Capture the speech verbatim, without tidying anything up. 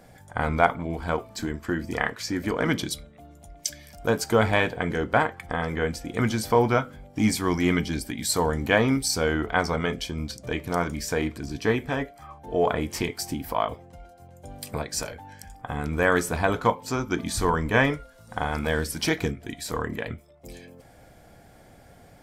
and that will help to improve the accuracy of your images. Let's go ahead and go back and go into the images folder. These are all the images that you saw in game, so as I mentioned, they can either be saved as a JPEG or a T X T file, like so. And there is the helicopter that you saw in game, and there is the chicken that you saw in game.